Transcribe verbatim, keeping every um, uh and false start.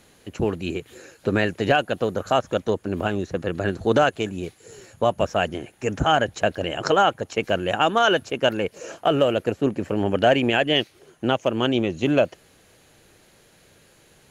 छोड़ दी है। तो मैं इल्तिजा करता हूँ, दरख्वास्त करता हूँ अपने भाइयों से, फिर बहन खुदा के लिए वापस आ जाएं, किरदार अच्छा करें, अखलाक अच्छे कर ले, अमाल अच्छे कर ले, अल्लाह के रसूल की फरमाबरदारी में आ जाएं, नाफरमानी में जिल्लत